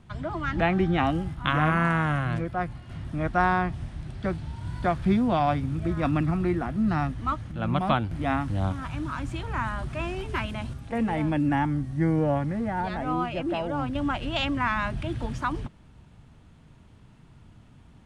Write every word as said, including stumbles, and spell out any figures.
Đúng không anh? Đang đi nhận. À. Người ta người ta cho cho phiếu rồi, bây giờ mình không đi lãnh là mất là mất, mất. phần. Dạ. Dạ. À, em hỏi xíu là cái này này. Cái này mình làm vừa nữa nha. Dạ này rồi, em hiểu rồi, nhưng mà ý em là cái cuộc sống